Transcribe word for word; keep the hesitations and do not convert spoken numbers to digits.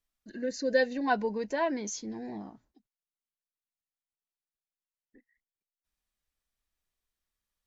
le saut d'avion à Bogota, mais sinon... euh,